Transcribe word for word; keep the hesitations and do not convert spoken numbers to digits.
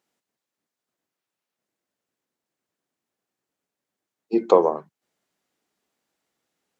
أكيد طبعًا.